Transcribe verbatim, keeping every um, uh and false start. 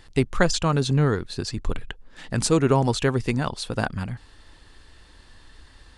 They pressed on his nerves, as he put it, and so did almost everything else, for that matter.